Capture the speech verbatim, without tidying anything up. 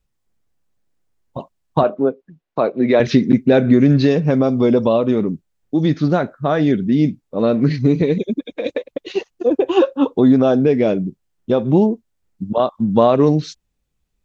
Fa- Farklı farklı gerçeklikler görünce hemen böyle bağırıyorum. Bu bir tuzak. Hayır değil falan. Oyun haline geldi. Ya bu va varoluş